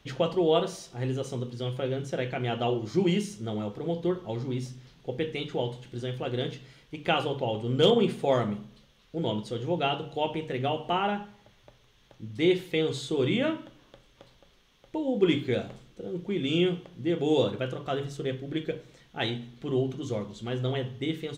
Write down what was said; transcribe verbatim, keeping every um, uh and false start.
vinte e quatro horas, a realização da prisão em flagrante será encaminhada ao juiz, não é o promotor, ao juiz competente, o auto de prisão em flagrante. E caso o auto-áudio não informe o nome do seu advogado, cópia integral para Defensoria Pública. Tranquilinho, de boa. Ele vai trocar a Defensoria Pública aí por outros órgãos, mas não é Defensoria.